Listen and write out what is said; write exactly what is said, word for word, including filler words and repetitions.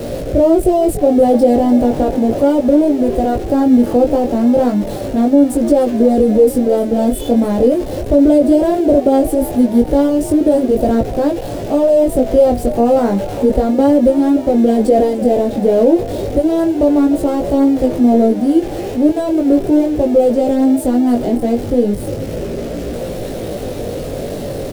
Proses pembelajaran tatap muka belum diterapkan di Kota Tangerang, namun sejak dua ribu sembilan belas kemarin, pembelajaran berbasis digital sudah diterapkan oleh setiap sekolah, ditambah dengan pembelajaran jarak jauh dengan pemanfaatan teknologi guna mendukung pembelajaran sangat efektif.